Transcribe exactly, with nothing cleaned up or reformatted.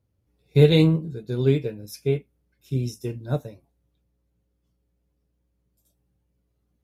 Hitting the delete and escape keys did nothing.